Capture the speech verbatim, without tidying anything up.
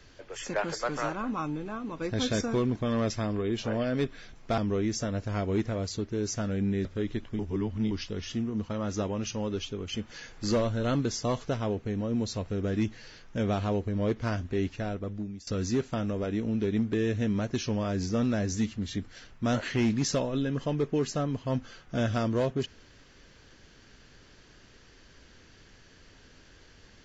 سپاس گذارم. ممنونم آقای پاکزاد. تشکر میکنم از همراهی شما امیر. به همراهی صنعت هوایی توسط صنایع نفت‌هایی که توی هلوهنی گوش داشتیم رو میخوایم از زبان شما داشته باشیم. ظاهرا به ساخت هواپیمای مسافربری و هواپیمای پهن پیکر و بومی سازی فناوری اون داریم به همت شما عزیزان نزدیک میشیم. من خیلی سوال نمیخوام بپرسم، میخوام همراه بشم